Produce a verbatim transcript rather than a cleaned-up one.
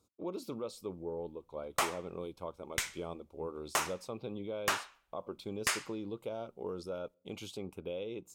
what does the rest of the world look like? We haven't really talked that much beyond the borders. Is that something you guys opportunistically look at, or is that interesting today? It's